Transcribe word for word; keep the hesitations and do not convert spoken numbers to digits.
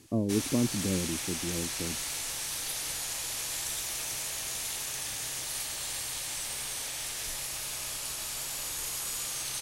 Oh, responsibility for the old kids.